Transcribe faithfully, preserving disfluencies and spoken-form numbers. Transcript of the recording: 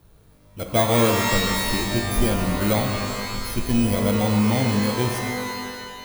La parole est à Monsieur Étienne Blanc, pour soutenir l'amendement numéro